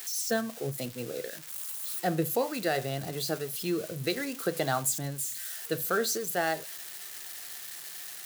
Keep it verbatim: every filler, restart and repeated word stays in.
system will thank me later. And before we dive in, I just have a few very quick announcements. The first is that